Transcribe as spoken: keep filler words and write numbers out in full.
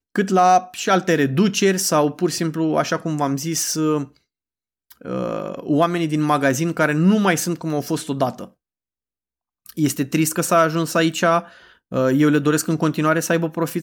cât la și alte reduceri sau pur și simplu, așa cum v-am zis, oamenii din magazin care nu mai sunt cum au fost odată. Este trist că s-a ajuns aici, eu le doresc în continuare să aibă profit